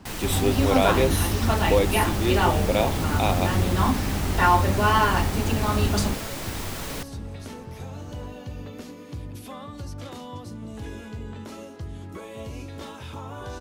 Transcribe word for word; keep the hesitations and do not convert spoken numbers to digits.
de suas muralhas pode servir para a arte. แต่เอาเป็นว่าจริงๆเรามีประสบ